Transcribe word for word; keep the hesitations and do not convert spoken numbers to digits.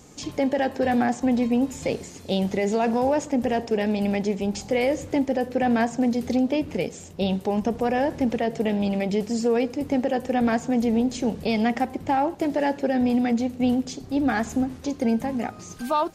temperatura máxima de vinte e seis. Em Três Lagoas, temperatura mínima de vinte e três, temperatura máxima de trinta e três. Em Ponta Porã, temperatura mínima de dezoito e temperatura máxima de vinte e um. E na capital, temperatura mínima de vinte e máxima de trinta graus. Volta